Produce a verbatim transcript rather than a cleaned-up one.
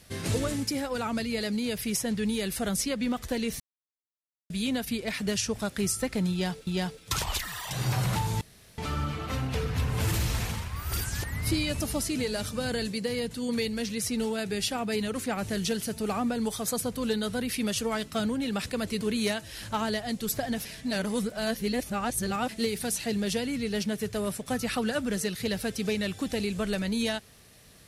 وانتهاء العملية الأمنية في سان-دوني الفرنسية بمقتل اثنين في إحدى الشقق السكنية. في تفاصيل الأخبار، البداية من مجلس نواب شعبين. رفعت الجلسة العامة المخصصة للنظر في مشروع قانون المحكمة الدستورية على أن تستأنف ثلاث عشر لفسح المجال للجنة التوافقات حول أبرز الخلافات بين الكتل البرلمانية